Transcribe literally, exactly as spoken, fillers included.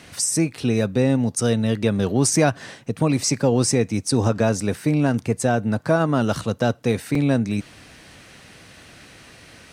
הפסיק לייבא מוצרי אנרגיה מרוסיה. אתמול הפסיקה רוסיה את ייצוא הגז לפינלנד כצעד נקם על החלטת פינלנד